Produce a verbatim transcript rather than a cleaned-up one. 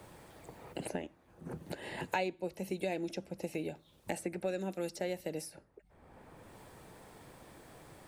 Sí. Hay puestecillos, hay muchos puestecillos. Así que podemos aprovechar y hacer eso.